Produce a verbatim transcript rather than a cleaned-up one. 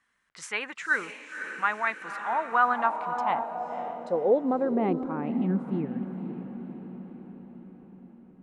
To say the truth, my wife was all well enough content till old Mother Magpie interfered.